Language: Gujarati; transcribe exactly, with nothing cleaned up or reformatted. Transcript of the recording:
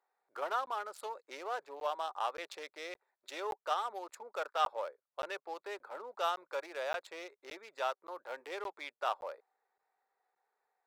ઘણા માણસો એવા જોવામાં આવે છે કે જેઓ કામ ઓછું કરતા હોય અને પોતે ઘણું કામ કરી રહ્યા છે એવી જાતનો ઢંઢેરો પીટતા હોય.